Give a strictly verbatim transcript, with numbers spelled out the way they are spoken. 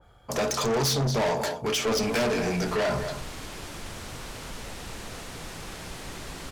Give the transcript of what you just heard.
that colossal vault which was embedded in the ground.